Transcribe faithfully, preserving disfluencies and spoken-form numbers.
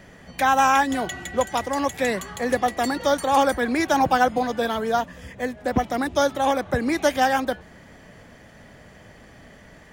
Cada año los patronos que el Departamento del Trabajo les permita no pagar bonos de Navidad, el Departamento del Trabajo les permite que hagan... De